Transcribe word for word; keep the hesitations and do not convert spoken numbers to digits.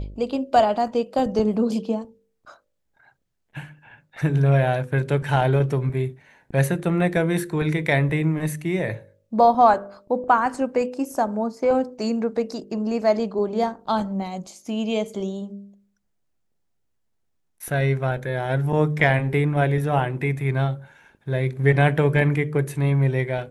लेकिन पराठा देखकर दिल डूल गया। लो यार, फिर तो खा लो तुम भी। वैसे तुमने कभी स्कूल की कैंटीन मिस की है? बहुत। वो पांच रुपए की समोसे और तीन रुपए की इमली वाली गोलियां अनमैच, सीरियसली। सही बात है यार, वो कैंटीन वाली जो आंटी थी ना, लाइक बिना टोकन के कुछ नहीं मिलेगा,